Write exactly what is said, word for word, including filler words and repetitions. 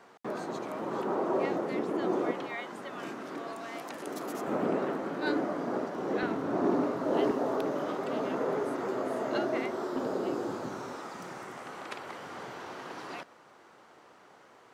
there's still more in here. I just didn't want to go away. Mom. Oh. Okay.